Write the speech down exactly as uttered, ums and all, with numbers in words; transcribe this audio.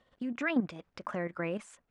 You drained it, declared Grace.